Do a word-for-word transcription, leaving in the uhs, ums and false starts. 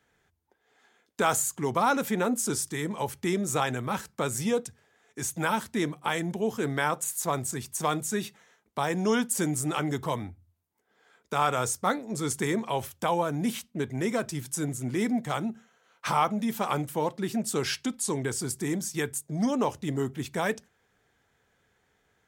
Das globale Finanzsystem, auf dem seine Macht basiert, ist nach dem Einbruch im März zweitausendzwanzig bei Nullzinsen angekommen. Da das Bankensystem auf Dauer nicht mit Negativzinsen leben kann, haben die Verantwortlichen zur Stützung des Systems jetzt nur noch die Möglichkeit,